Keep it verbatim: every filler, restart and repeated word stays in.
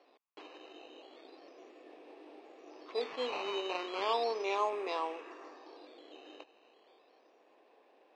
Катерина, мяу, мяу, мяу.